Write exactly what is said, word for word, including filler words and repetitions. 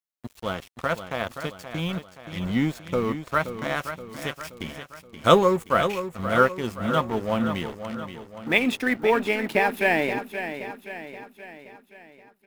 slash PressPass sixteen and use code PressPass sixteen. HelloFresh, America's number one meal. Main Street Board Game Cafe.